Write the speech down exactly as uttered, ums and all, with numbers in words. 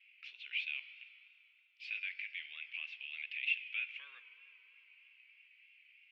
or so. So that could be one possible limitation, but for...